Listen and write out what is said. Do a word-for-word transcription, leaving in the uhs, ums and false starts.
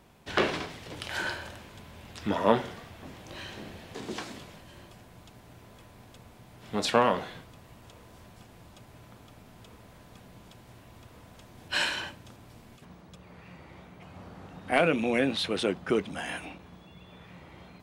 Mom? What's wrong? Adam Wentz was a good man.